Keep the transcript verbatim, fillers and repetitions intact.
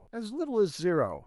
as little as zero.